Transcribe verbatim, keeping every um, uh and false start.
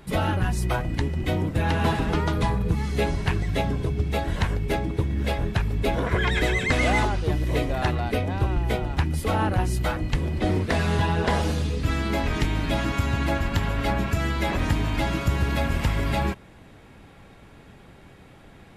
Suara sepatu kuda. Tik tak tik tuk tik tak tik tuk tak tik. Ya, ada yang ketinggalan ya. Suara sepatu kuda.